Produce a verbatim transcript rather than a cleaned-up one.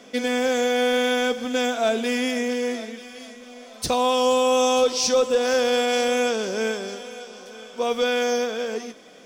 ابن علی تا شده و